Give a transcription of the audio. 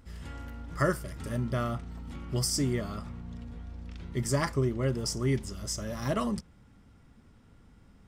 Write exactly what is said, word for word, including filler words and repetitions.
Perfect, and uh, we'll see uh, exactly where this leads us. I, I don't